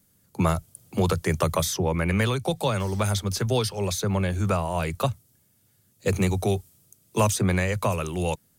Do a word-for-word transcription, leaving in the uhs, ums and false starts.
kun mä muutettiin takaisin Suomeen, niin meillä oli koko ajan ollut vähän semmoinen, että se voisi olla semmoinen hyvä aika, että niin kuin kun lapsi menee ekalle luo,